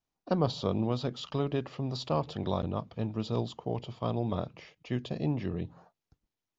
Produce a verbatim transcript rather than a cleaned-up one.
Emerson was excluded from the starting line-up in Brazil's quarter-final match due to injury.